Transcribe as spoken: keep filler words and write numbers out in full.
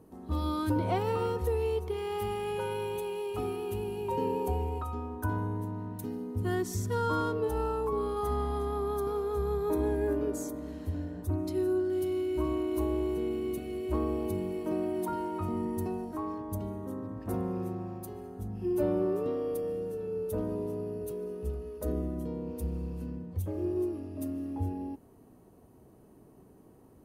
On every day, the summer wants to live. Mm-hmm.